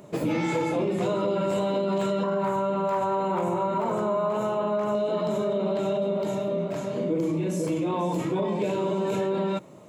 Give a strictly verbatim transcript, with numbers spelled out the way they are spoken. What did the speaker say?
روی سیاه رویا